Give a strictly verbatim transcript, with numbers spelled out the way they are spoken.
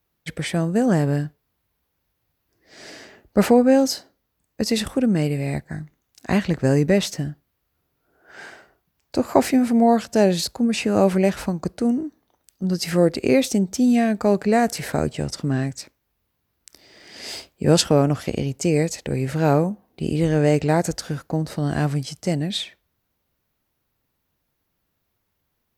deze persoon wil hebben. Bijvoorbeeld, het is een goede medewerker. Eigenlijk wel je beste. Toch gaf je hem vanmorgen tijdens het commercieel overleg van Katoen, omdat hij voor het eerst in tien jaar een calculatiefoutje had gemaakt. Je was gewoon nog geïrriteerd door je vrouw, die iedere week later terugkomt van een avondje tennis.